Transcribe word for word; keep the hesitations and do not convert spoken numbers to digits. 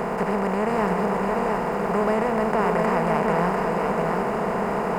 จะพิมพ์วันนี้หรือยังพิมพ์วันนี้หรือยังรู้ไหมเรื่องนั้นกลายเป็นข่าวใหญ่ไปแล้ว